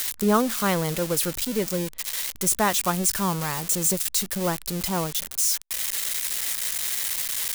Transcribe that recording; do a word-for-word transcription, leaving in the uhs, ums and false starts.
The young Highlander was repeatedly dispatched by his comrades as if to collect intelligence.